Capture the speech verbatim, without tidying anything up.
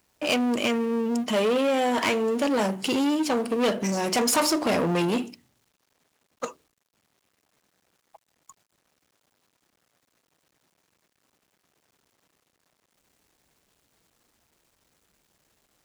Em em thấy ờ, anh rất là kỹ trong cái việc là chăm sóc sức khỏe của mình ấy.